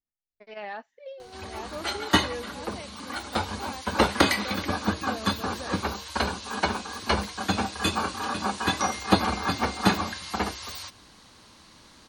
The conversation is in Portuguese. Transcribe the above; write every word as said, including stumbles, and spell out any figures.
É assim, é com certeza.